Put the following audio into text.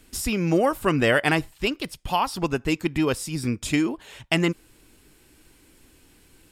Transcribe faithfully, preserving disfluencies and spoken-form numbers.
see more from there, and I think it's possible that they could do a season two and then